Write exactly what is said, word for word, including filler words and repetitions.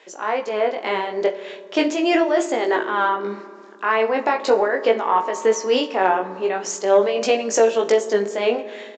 I did, and continue to listen. Um, I went back to work in the office this week, um, you know, still maintaining social distancing.